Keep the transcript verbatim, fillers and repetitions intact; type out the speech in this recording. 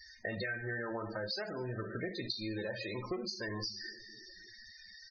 And down here in oh one five seven, we have a predicted queue that actually includes things